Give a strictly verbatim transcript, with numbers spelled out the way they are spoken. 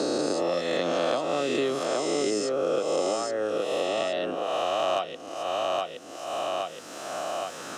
is a wire and